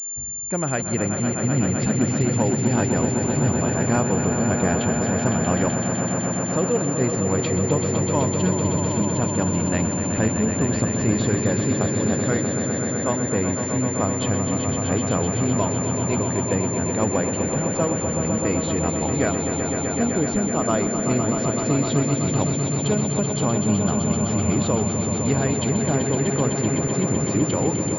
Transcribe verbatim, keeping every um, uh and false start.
今日係二零二五年七月四號，以下由今日為大家報道今日嘅詳細新聞內容。首都領地成為全國首個將刑事責任年齡提高到十四歲嘅司法管轄區。當地司法倡議團體就希望呢個決定能夠為其他州同領地樹立榜樣。根據新法例，未滿十四歲嘅兒童將不再面臨刑事起訴，而係轉介到一個治療支援小組。